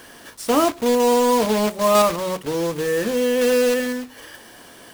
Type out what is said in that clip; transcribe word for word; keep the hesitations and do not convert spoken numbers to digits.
sans pouvoir en trouver.